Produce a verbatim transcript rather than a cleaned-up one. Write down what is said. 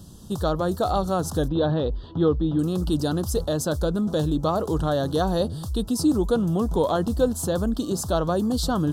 की कार्रवाई का आगाज कर दिया है। यूरोपीय यूनियन की जानिब से ऐसा कदम पहली बार उठाया गया है कि किसी रुकन मुल्क को आर्टिकल सेवन की इस कार्रवाई में शामिल